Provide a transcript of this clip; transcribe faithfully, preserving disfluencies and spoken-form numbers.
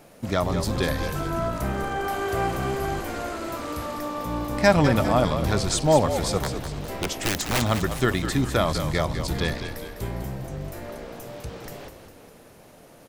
gallons a day. Catalina Island has a smaller facility, which treats one hundred thirty-two thousand gallons a day.